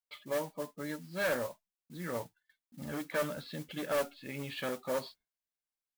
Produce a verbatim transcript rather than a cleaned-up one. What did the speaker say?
flow for period zero. zero. We can simply add initial cost